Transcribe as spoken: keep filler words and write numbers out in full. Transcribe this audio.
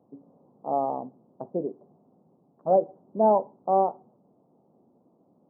um, acidic. All right. Now, uh,